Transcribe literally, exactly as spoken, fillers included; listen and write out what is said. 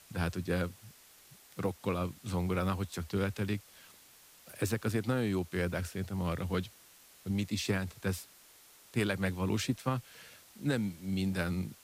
de hát ugye rokkol a zongorán, ahogy csak töltelik. Ezek azért nagyon jó példák szerintem arra, hogy, hogy mit is jelent ez tényleg megvalósítva. Nem minden